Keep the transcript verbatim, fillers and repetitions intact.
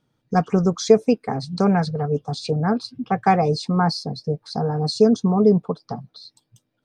La producció eficaç d'ones gravitacionals requereix masses i acceleracions molt importants.